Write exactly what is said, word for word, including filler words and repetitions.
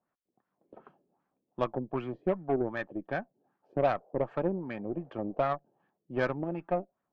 La composició volumètrica serà preferentment horitzontal i harmònica